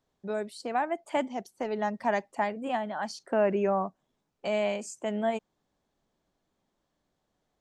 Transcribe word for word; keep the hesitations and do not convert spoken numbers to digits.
Böyle bir şey var ve Ted hep sevilen karakterdi. Yani aşkı arıyor. Ee, işte Nay